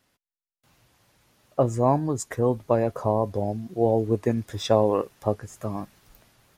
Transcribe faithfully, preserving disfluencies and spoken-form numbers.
Azam was killed by a car bomb while within Peshawar, Pakistan.